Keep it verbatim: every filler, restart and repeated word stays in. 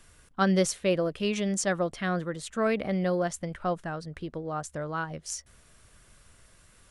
On this fatal occasion, several towns were destroyed and no less than twelve thousand people lost their lives.